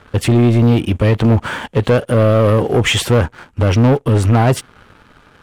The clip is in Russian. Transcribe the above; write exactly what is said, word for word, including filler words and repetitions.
телевидения, и поэтому это э, общество должно знать